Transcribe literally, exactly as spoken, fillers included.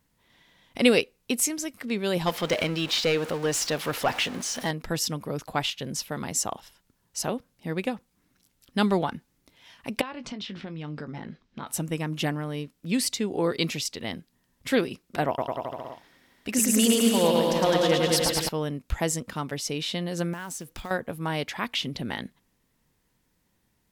Anyway, it seems like it could be really helpful to end each day with a list of reflections and personal growth questions for myself. So here we go. Number one, I got attention from younger men, not something I'm generally used to or interested in, truly, at all. Because meaningful, intelligent, respectful, and present conversation is a massive part of my attraction to men.